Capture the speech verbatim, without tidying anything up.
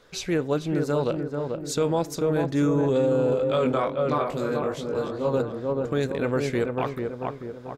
Anniversary of Legend of Zelda. Zelda. So I'm also going to do, uh, oh, not, not twentieth anniversary of Legend of Zelda, twentieth anniversary of Ocarina.